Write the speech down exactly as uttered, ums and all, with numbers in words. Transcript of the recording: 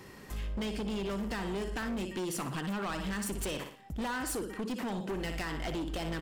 ในคดีล้มการเลือกตั้งในปี สองพันห้าร้อยห้าสิบเจ็ด ล่าสุดพุทธิพงษ์ปุณกันอดีตแกนน